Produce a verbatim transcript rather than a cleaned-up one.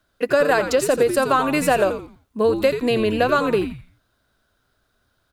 आंबेडकर राज्यसभेचो वांगडी जालो, भोवतेक नेमिल्लो वांगडी.